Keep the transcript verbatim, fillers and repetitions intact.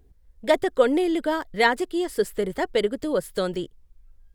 గత కొన్నేళ్లుగా రాజకీయ సుస్థిరత పెరుగుతూ వస్తోంది.